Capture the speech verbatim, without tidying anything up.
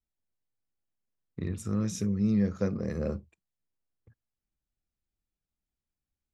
いや、その人も意味わかんないな。